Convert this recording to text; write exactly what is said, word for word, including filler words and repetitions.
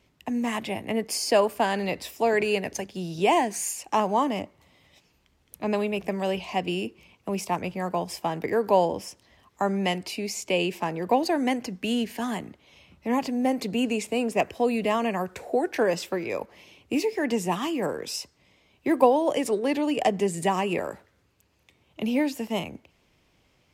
Imagine. And it's so fun and it's flirty and it's like, yes, I want it. And then we make them really heavy and we stop making our goals fun. But your goals are meant to stay fun. Your goals are meant to be fun. They're not meant to be these things that pull you down and are torturous for you. These are your desires. Your goal is literally a desire. And here's the thing.